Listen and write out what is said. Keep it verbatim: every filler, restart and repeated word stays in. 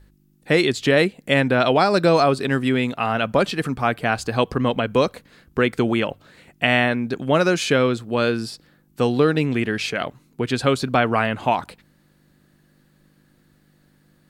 Hey, it's Jay, and uh, a while ago I was interviewing on a bunch of different podcasts to help promote my book, Break the Wheel, and one of those shows was the Learning Leaders Show, which is hosted by Ryan Hawk.